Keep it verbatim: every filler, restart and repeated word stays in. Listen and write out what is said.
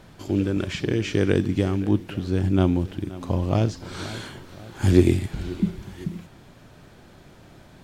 خونده نشه. شعر دیگه هم بود تو ذهنم و توی کاغذ، ولی